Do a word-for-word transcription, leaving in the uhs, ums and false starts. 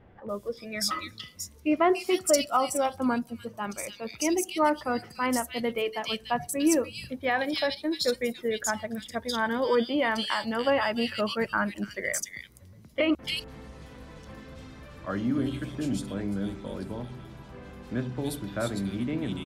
at local senior homes. The events take place all throughout the month of December, so scan the Q R code to sign up for the date that works best for you. If you have any questions, feel free to contact Mister Capilano or D M at Novi Ivy Cohort on Instagram. Thanks. Are you interested in playing men's volleyball? Miss Pulse is having a meeting and